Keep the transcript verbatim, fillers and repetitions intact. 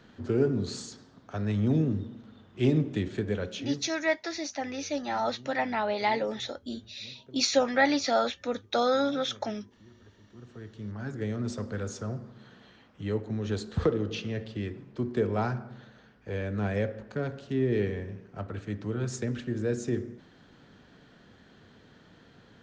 a nenhum ente federativo. Dichos retos están diseñados por Anabela Alonso y, y son realizados por todos los con... Foi quem mais ganhou nessa operação e eu, como gestor, eu tinha que tutelar é, na época que a prefeitura sempre fizesse